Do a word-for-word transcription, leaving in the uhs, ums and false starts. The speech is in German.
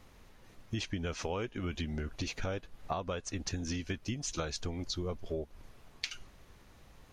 Ich bin erfreut über die Möglichkeit, arbeitsintensive Dienstleistungen zu erproben.